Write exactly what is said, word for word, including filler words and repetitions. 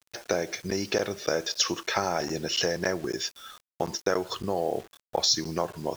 rhedeg neu gerdded trwy'r cae yn y lle newydd, ond dewch nôl os yw normod.